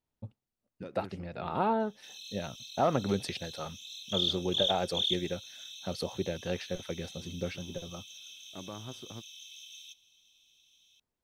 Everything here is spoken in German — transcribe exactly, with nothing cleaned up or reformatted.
Ja, dachte ich mir, ah, ja. Aber man gewöhnt sich schnell dran. Also sowohl da als auch hier wieder. Hab's auch wieder direkt schnell vergessen, dass ich in Deutschland wieder war. Aber hast du... Hast